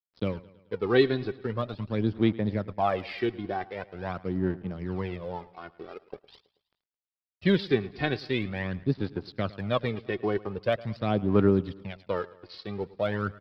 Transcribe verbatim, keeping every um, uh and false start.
So if the Ravens, if Kareem Hunt doesn't play this week, then he's got the bye. He should be back after that, but you're, you know, you're waiting a long time for that, of course. Houston, Tennessee, man, this is disgusting. Nothing to take away from the Texans side. You literally just can't start a single player.